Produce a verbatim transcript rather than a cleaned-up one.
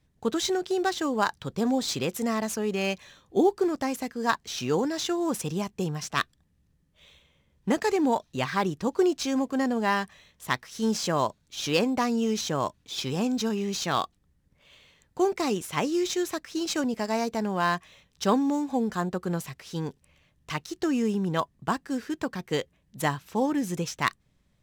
今年の金馬賞はとても熾烈な争いで、多くの大作が主要な賞を競り合っていました。中でもやはり特に注目なのが作品賞、主演男優賞、主演女優賞。今回最優秀作品賞に輝いたのはチョン・モンホン監督の作品、滝という意味の幕府と書くザ・フォールズでした。